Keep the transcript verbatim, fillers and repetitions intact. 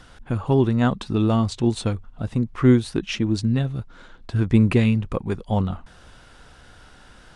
Her holding out to the last also, I think, proves that she was never to have been gained but with honour.